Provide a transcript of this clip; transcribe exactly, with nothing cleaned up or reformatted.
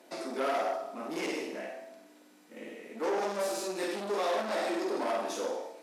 が見えていない、えー、老眼が進んでピントが合わないということもあるでしょう。